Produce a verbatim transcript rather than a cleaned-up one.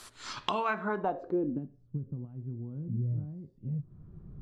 Oh, I've heard that's good. That's with Elijah Wood, yes, right? Yes.